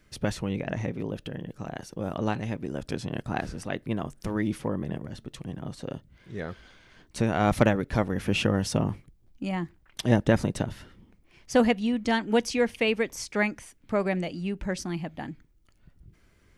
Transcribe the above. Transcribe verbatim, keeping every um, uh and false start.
especially when you got a heavy lifter in your class. Well, a lot of heavy lifters in your class. It's like, you know, three, four minute rest between those. To, yeah. To uh, for that recovery for sure. So. Yeah. Yeah, definitely tough. So have you done? What's your favorite strength program that you personally have done?